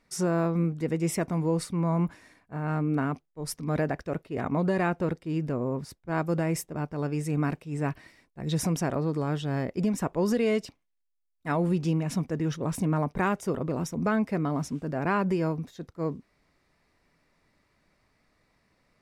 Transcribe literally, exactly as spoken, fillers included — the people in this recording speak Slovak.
v deväťdesiatom ôsmom na post redaktorky a moderátorky do spravodajstva televízie Markíza. Takže som sa rozhodla, že idem sa pozrieť a uvidím. Ja som vtedy už vlastne mala prácu, robila som v banke, mala som teda rádio, všetko.